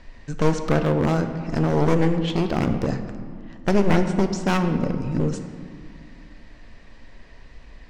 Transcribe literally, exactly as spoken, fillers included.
as they spread a rug and a linen sheet on deck, that he might sleep soundly in the